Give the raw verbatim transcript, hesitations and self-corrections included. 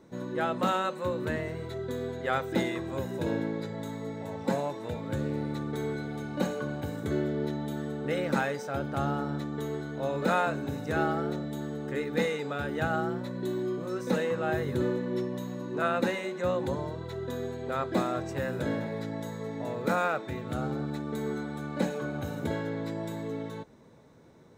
Ya ma vo ve, ya fi vo fo, ho ho vo ve. Ne hai sa ta, o ga u ja, kri ve ma ya, u sui lai yo, nga ve yo mo, nga pa che le, o ga pi la.